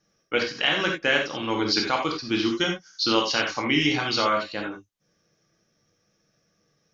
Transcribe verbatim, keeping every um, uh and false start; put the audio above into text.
werd het eindelijk tijd om nog eens de kapper te bezoeken, zodat zijn familie hem zou herkennen.